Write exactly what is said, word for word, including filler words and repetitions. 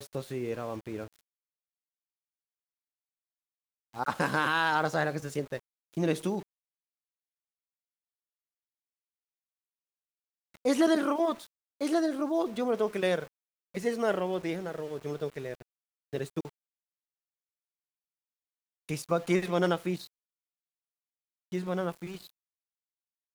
Esto sí era vampiro. Ah, ahora sabes lo que se siente. ¿Quién eres tú? ¡Es la del robot! ¡Es la del robot! Yo me lo tengo que leer. Esa es una robot y es una robot. Yo me lo tengo que leer. ¿Quién eres tú? ¿Qué es, qué es Banana Fish? ¿Qué es Banana Fish?